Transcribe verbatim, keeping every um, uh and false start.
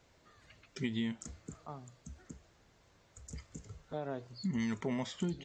Где? А. Какая разница? По мосту идти.